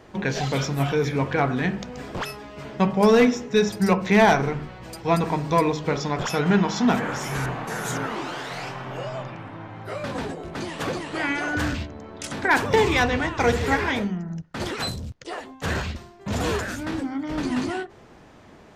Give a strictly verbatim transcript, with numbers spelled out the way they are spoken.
que es un personaje desbloqueable. No podéis desbloquear jugando con todos los personajes al menos una vez. ¡Crateria de Metroid Prime!